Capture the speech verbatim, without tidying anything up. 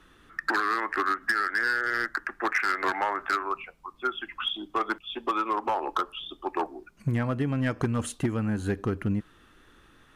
Проявеното разбиране, като почне нормален тренировъчен процес, всичко си бъде, си бъде нормално, както са по договори. Няма да има някой нов Стивън Езе, който ни...